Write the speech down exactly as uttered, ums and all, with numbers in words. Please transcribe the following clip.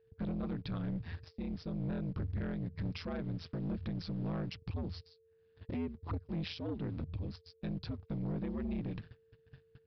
At another time, seeing some men preparing a contrivance for lifting some large posts, Abe quickly shouldered the posts and took them where they were needed.